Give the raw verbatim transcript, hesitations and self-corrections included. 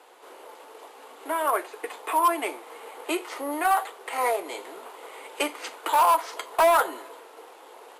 No, it's it's pining. It's not pining. It's passed on.